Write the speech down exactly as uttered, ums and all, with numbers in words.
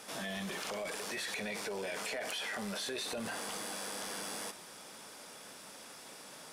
And if I disconnect all our caps from the system,